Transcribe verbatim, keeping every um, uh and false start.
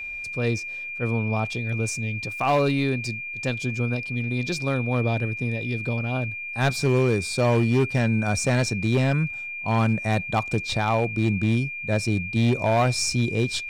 place for everyone watching or listening to follow you and to potentially join that community and just learn more about everything that you have going on. Absolutely. So you can uh, send us a D M on at Doctor Chow B and B. That's a D R C H